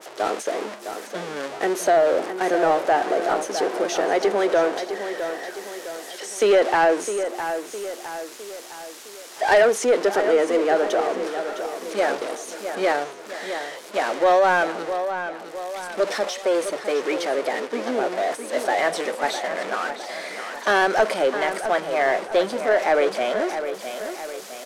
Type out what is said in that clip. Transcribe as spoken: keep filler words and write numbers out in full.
dancing. dancing. Mm-hmm. And so I don't know if that like answers your question. I definitely don't see it as I don't see it differently as any other job. Yeah. Yeah. Yeah. Yeah. Well, um, we'll um, we'll touch base if they reach out again mm-hmm. about this, if that answered your question or not. Um, okay, next one here. Thank you for everything.